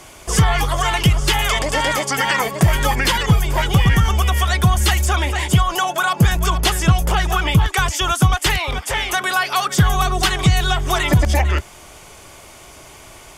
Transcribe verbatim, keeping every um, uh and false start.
What the fuck they gon' say to me? You don't know what I've been through, pussy, don't play with me. Got shooters on my team. They be like, oh, chill, whoever with him, getting left with him.